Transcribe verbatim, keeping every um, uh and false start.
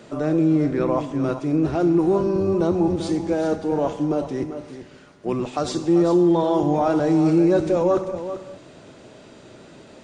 دني برحمة هل هن ممسكات رحمته قل حسبي الله عليه يتوكل